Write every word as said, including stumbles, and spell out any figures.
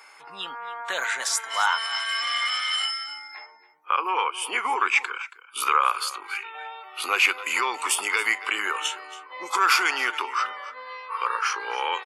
одним торжества. Алло, Снегурочка, здравствуй. Значит, елку снеговик привез. Украшения тоже. Хорошо.